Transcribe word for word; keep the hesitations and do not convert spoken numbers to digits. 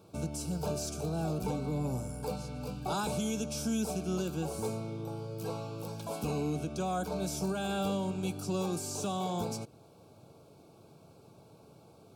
The tempest loudly roars, I hear the truth that liveth. Though the darkness round me close songs